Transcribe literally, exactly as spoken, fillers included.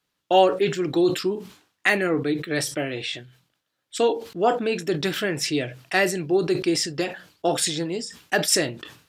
or it will go through anaerobic respiration. So what makes the difference here? As in both the cases, the oxygen is absent.